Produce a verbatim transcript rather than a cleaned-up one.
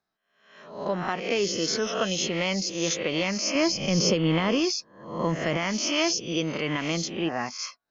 Comparteix els seus coneixements i experiències en seminaris, conferències i entrenaments privats.